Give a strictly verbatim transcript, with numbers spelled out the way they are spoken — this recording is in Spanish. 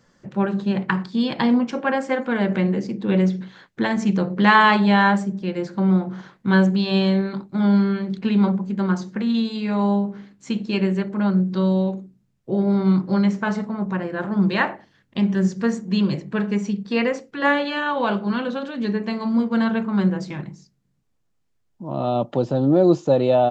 porque aquí hay mucho para hacer, pero depende si tú eres plancito playa, si quieres como más bien un clima un poquito más frío, si quieres de pronto un, un espacio como para ir a rumbear. Entonces, pues dime, porque si quieres playa o alguno de los otros, yo te tengo muy buenas recomendaciones. Ah, pues a mí me gustaría